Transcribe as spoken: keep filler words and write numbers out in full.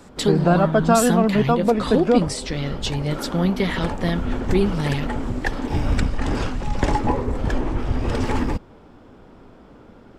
to learn some kind of coping strategy that's going to help them relax.